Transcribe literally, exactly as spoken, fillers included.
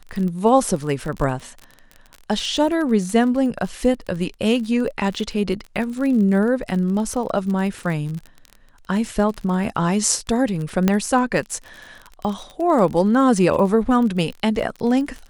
convulsively for breath. A shudder resembling a fit of the ague agitated every nerve and muscle of my frame. I felt my eyes starting from their sockets. A horrible nausea overwhelmed me, and at length